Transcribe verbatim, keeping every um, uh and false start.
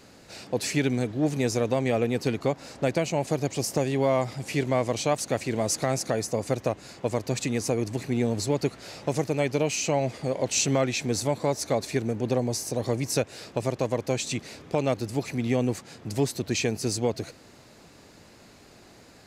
od firm głównie z Radomia, ale nie tylko. Najtańszą ofertę przedstawiła firma warszawska, firma Skanska. Jest to oferta o wartości niecałych dwóch milionów złotych. Ofertę najdroższą otrzymaliśmy z Wąchocka od firmy Budromost Strachowice. Oferta o wartości ponad dwóch milionów dwustu tysięcy złotych.